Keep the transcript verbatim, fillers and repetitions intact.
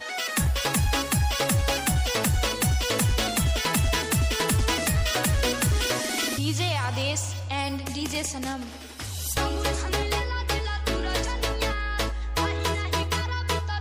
DJ Adesh and DJ Sanam.